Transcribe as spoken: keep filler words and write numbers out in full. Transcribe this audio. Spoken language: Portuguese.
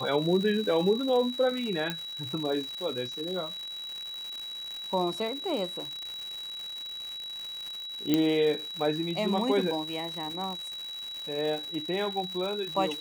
é um mundo, é um mundo novo pra mim, né? Mas, pô, deve ser legal. Com certeza. E, mas me diz é uma coisa. É muito bom viajar, nossa. É, e tem algum plano de Pode